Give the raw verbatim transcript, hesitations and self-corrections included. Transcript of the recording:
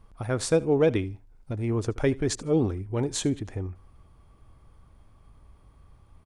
I have said already that he was a papist only when it suited him.